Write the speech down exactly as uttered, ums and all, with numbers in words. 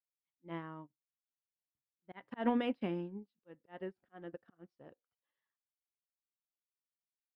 Now, that title may change, but that is kind of the concept.